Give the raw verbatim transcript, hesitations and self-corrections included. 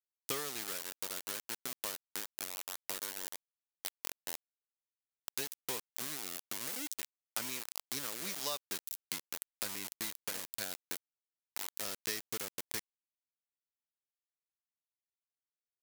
thoroughly read it, but I've read different parts of it, and I'm part of it. This book really is amazing. I mean, you know, we love this people. I mean, she's fantastic. Uh, Dave put up a picture.